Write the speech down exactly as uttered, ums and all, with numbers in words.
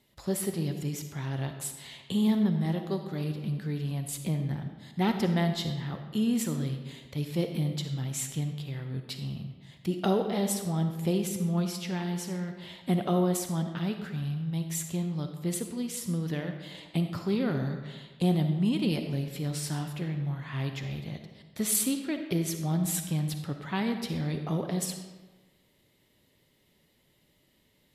simplicity of these products and the medical grade ingredients in them, not to mention how easily they fit into my skincare routine. The O S one Face Moisturizer and O S one Eye Cream make skin look visibly smoother and clearer and immediately feel softer and more hydrated. The secret is OneSkin's proprietary O S